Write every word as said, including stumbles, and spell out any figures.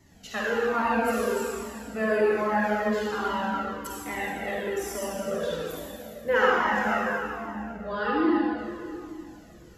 Cheddar wise is very orange um, and it is so delicious. Now I have one